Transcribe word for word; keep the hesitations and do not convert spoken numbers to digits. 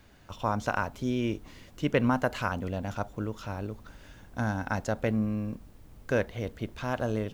ความสะอาดที่ที่เป็นมาตรฐานอยู่แล้วนะครับคุณลูกค้าลูกอาอาจจะเป็นเกิดเหตุผิดพลาดอะไร